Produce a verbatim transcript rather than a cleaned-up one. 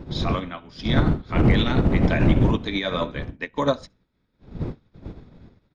Saloi nagusia, jangela eta liburutegia daude. Dekorazioa